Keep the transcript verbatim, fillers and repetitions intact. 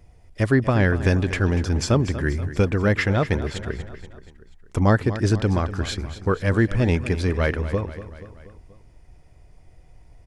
Every buyer then determines in some degree the direction of industry. The market is a democracy where every penny gives a right of vote.